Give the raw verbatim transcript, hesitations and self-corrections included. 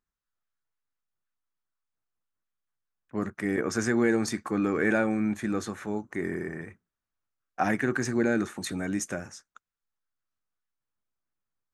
Porque, o sea, ese güey era un psicólogo, era un filósofo que, ay, creo que ese güey era de los funcionalistas.